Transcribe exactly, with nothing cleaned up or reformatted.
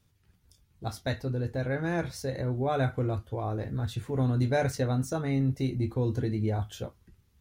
L'aspetto delle terre emerse è uguale a quello attuale, ma ci furono diversi avanzamenti di coltri di ghiaccio.